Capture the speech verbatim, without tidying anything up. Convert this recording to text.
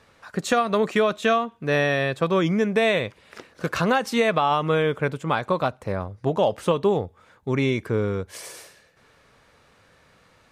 그쵸? 너무 귀여웠죠? 네, 저도 읽는데 그 강아지의 마음을 그래도 좀 알 것 같아요. 뭐가 없어도 우리 그